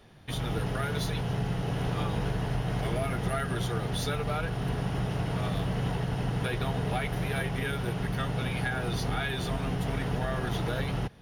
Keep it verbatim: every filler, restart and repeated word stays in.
of their privacy. Um, a lot of drivers are upset about it. Um, they don't like the idea that the company has eyes on them twenty-four hours a day.